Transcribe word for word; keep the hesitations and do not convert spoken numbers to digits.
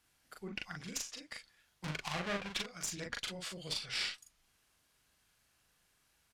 und Anglistik und arbeitete als Lektor für Russisch.